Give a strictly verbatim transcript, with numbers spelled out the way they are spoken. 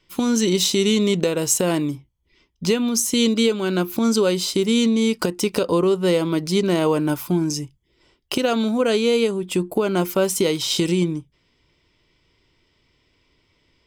Funzi ishirini darasani. James ndiye mwanafunzi wa ishirini katika orodha ya majina ya wanafunzi. Kila muhula yeye huchukua nafasi ya ishirini.